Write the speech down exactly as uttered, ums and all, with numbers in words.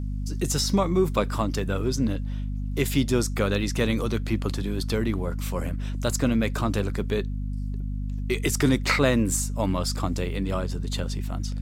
It's a smart move by Conte though, isn't it? If he does go, that he's getting other people to do his dirty work for him. That's going to make Conte look a bit... It's going to cleanse almost Conte in the eyes of the Chelsea fans.